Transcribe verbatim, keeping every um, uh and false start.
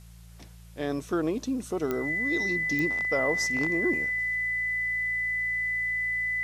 And for an eighteen footer, a really deep bow seating area.